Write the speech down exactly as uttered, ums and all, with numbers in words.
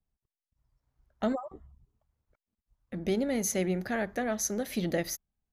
Ama benim en sevdiğim karakter aslında Firdevs.